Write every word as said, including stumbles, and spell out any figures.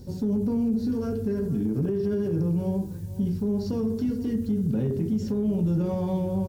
Sont donc sur la terre dure légèrement, ils font sortir ces petites bêtes qui sont dedans.